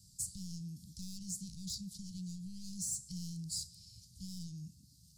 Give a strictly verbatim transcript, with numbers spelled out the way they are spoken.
Um, God is the ocean flooding over us, and um,